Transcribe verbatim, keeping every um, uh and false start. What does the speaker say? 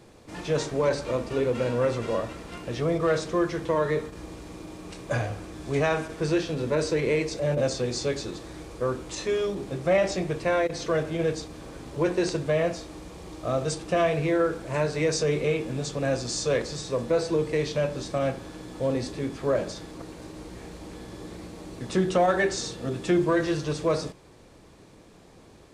just west of Toledo Bend Reservoir. As you ingress towards your target, we have positions of S A eights and S A sixes. There are two advancing battalion strength units with this advance. Uh, this battalion here has the S A eight and this one has a six. This is our best location at this time on these two threats. Your two targets are the two bridges just west of